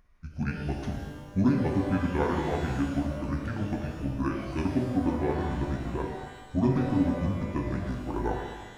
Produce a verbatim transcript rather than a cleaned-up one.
இக்குறி மற்றும் உடல் மகப்பேறு காரணமாக ஏற்படும் ரெட்டினோபதி போன்ற கர்ப்பம் தொடர்பான நிலைமைகளால் குழந்தைக்கு ஒரு குருட்டுத்தன்மை ஏற்படலாம்.